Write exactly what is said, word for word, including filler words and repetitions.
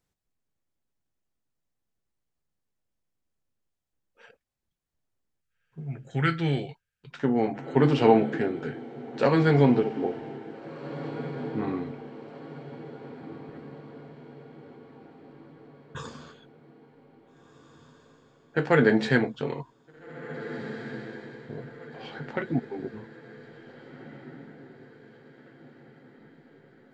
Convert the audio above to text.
뭐 고래도 어떻게 보면 고래도 잡아먹히는데 작은 생선들은 뭐 음, 해파리 냉채 먹잖아. 아, 해파리도 먹는구나.